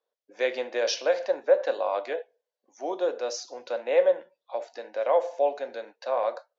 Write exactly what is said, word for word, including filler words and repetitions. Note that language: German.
Wegen der schlechten Wetterlage wurde das Unternehmen auf den darauffolgenden Tag